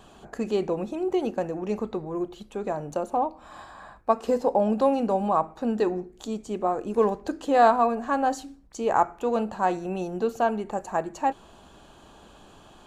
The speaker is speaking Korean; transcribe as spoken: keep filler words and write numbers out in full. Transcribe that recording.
그게 너무 힘드니까. 근데 우린 그것도 모르고 뒤쪽에 앉아서 막 계속 엉덩이 너무 아픈데 웃기지, 막 이걸 어떻게 해야 하나 싶지. 앞쪽은 다 이미 인도 사람들이 다 자리 차려